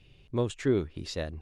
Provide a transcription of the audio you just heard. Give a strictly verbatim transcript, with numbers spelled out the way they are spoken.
Most true, he said.